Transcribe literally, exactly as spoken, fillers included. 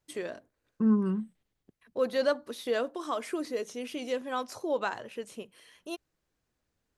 学。嗯我觉得不学不好数学其实是一件非常挫败的事情。